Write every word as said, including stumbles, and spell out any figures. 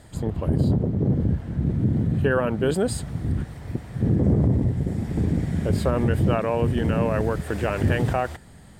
interesting place. Here on business, as some, if not all of you know, I work for John Hancock,